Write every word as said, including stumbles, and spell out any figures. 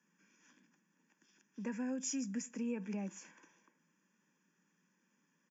давай учись быстрее блядь